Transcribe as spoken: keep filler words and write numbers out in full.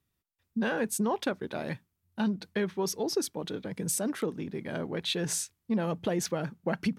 No, it's not every day. And it was also spotted like in central Lidiger, which is, you know, a place where, where people